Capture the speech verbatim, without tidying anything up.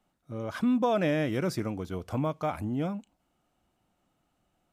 어, 한 번에 예를 들어서 이런 거죠. 더마카 안녕?